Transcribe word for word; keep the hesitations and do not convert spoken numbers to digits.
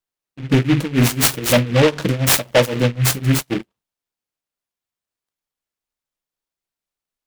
Interdito Vista examinou a criança após a denúncia do estupro